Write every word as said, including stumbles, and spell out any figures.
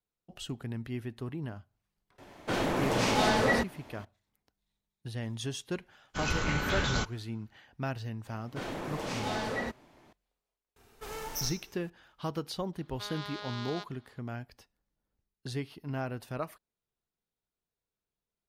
opzoeken in Pieve Torina. Pieve Pacifica. Zijn zuster had hij Inferno gezien, maar zijn vader nog niet. Ziekte had het Santi Possenti onmogelijk gemaakt zich naar het veraf